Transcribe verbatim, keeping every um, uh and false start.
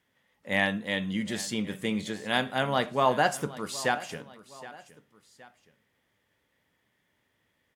And and you just seem to things just, and I'm, I'm like, well, that's the perception.